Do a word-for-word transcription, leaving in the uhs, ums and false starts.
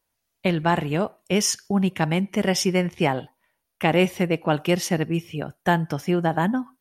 El barrio es únicamente residencial, carece de cualquier servicio tanto ciudadano